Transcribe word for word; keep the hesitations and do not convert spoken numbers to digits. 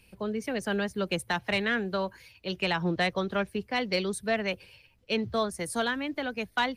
condición, eso no es lo que está frenando el que la Junta de Control Fiscal dé luz verde. Entonces, solamente lo que falta